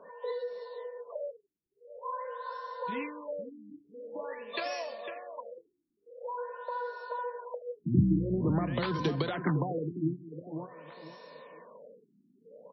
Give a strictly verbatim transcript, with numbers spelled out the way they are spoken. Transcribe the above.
My birthday, but I can buy it.